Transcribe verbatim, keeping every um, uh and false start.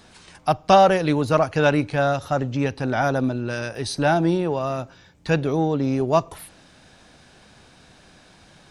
الطارئ لوزراء كذلك خارجية العالم الإسلامي، وتدعو لوقف